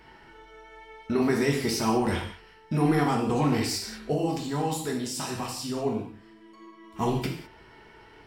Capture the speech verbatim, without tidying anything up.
No me dejes ahora, no me abandones, oh Dios de mi salvación. Aunque,